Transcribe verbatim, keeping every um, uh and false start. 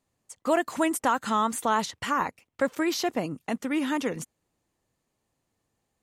Go to quince.com slash pack for free shipping and three hundred